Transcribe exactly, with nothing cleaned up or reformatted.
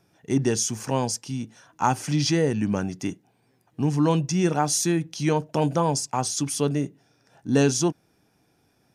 et des souffrances qui affligeaient l'humanité. Nous voulons dire à ceux qui ont tendance à soupçonner les autres